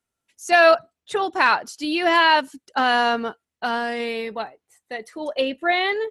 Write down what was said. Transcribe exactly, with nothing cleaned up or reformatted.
So tool pouch, do you have um a what the tool apron